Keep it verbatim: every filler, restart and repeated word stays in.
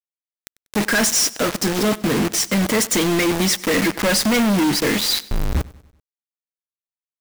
The costs of development and testing may be spread across many users.